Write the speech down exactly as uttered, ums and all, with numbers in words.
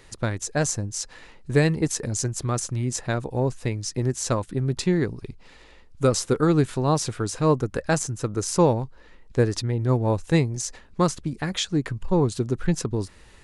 by its essence, then its essence must needs have all things in itself immaterially. Thus the early philosophers held that the essence of the soul, that it may know all things, must be actually composed of the principles